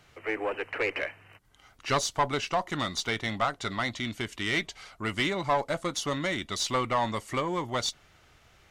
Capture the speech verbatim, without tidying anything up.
It was a traitor. Just published documents dating back to nineteen fifty-eight reveal how efforts were made to slow down the flow of West